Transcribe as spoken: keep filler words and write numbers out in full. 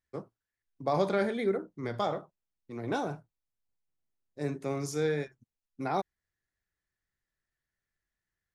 ¿no? Bajo otra vez el libro, me paro y no hay nada. Entonces, nada.